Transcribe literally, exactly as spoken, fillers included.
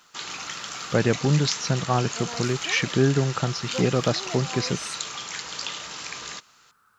Bei der Bundeszentrale für politische Bildung kann sich jeder das Grundgesetz